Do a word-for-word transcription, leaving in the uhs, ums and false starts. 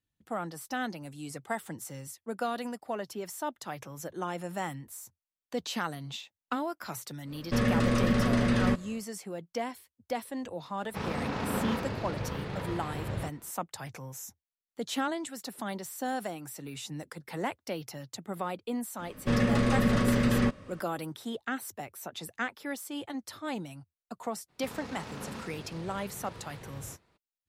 poor understanding of user preferences regarding the quality of subtitles at live events. The challenge. Our customer needed to gather data on how users who are deaf, deafened or hard of hearing perceive the quality of live event subtitles. The challenge was to find a surveying solution that could collect data to provide insights into their preferences regarding key aspects such as accuracy and timing across different methods of creating live subtitles.